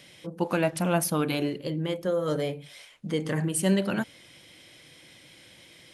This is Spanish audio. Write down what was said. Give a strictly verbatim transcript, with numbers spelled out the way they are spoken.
un poco la charla sobre el, el método de, de transmisión de conocimiento